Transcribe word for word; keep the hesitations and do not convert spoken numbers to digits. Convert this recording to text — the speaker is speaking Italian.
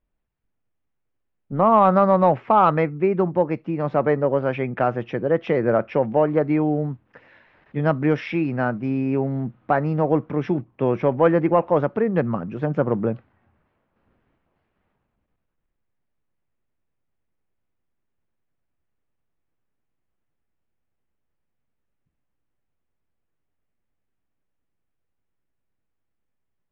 No, no, no, no, fame, vedo un pochettino sapendo cosa c'è in casa, eccetera, eccetera. C'ho voglia di un, di una briochina, di un panino col prosciutto, c'ho voglia di qualcosa, prendo e mangio senza problemi.